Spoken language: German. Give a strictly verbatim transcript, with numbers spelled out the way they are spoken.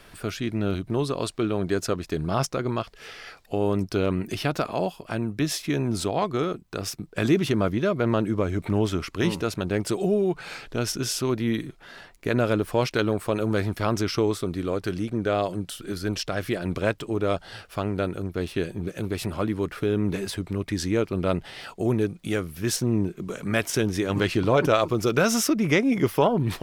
verschiedene Hypnoseausbildungen. Jetzt habe ich den Master gemacht. Und ähm, ich hatte auch ein bisschen Sorge, das erlebe ich immer wieder, wenn man über Hypnose spricht, mhm. dass man denkt so, oh, das ist so die generelle Vorstellung von irgendwelchen Fernsehshows und die Leute liegen da und sind steif wie ein Brett oder fangen dann irgendwelche, in irgendwelchen Hollywood-Filmen, der ist hypnotisiert und dann ohne ihr Wissen metzeln sie irgendwelche Leute ab und so. Das ist so die gängige Form